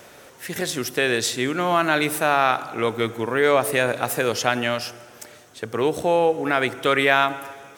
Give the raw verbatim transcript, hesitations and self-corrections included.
Fíjense ustedes, si uno analiza lo que ocurrió hace, hace dos años, se produjo una victoria